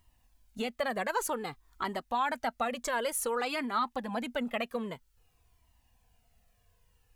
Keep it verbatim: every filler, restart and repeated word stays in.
எத்தனை தடவை சொன்னேன், அந்த பாடத்தை படிச்சாலே சுளையா நாற்பது மதிப்பெண் கிடைக்கும்னு.